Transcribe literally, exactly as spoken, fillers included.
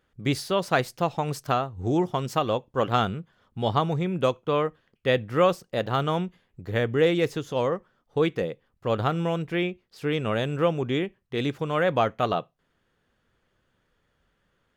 বিশ্ব স্বাস্থ্য সংস্থা হুৰ সঞ্চালক প্ৰধান মহামহিম ড০ টেড্ৰছ এধানম ঘেব্ৰেয়েছুছৰ সৈতে প্ৰধানমন্ত্ৰী শ্ৰী নৰেন্দ্ৰ মোদীৰ টেলিফোনৰে বাৰ্তালাপ